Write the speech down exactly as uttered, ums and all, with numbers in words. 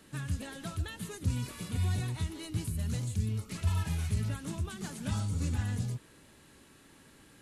And girl, don't mess with me before you end in the cemetery. Asian woman has loved women.